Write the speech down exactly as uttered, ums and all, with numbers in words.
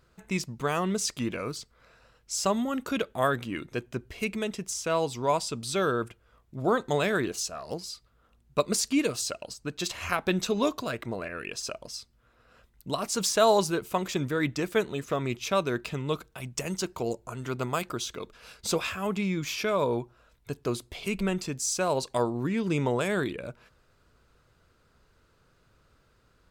These brown mosquitoes, someone could argue that the pigmented cells Ross observed weren't malaria cells, but mosquito cells that just happened to look like malaria cells. Lots of cells that function very differently from each other can look identical under the microscope. So how do you show that those pigmented cells are really malaria